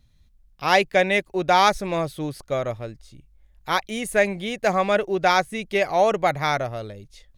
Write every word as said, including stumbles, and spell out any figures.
आइ कनेक उदास महसूस कऽ रहल छी आ ई सङ्गीत हमर उदासीकेँ आओर बढ़ा रहल अछि।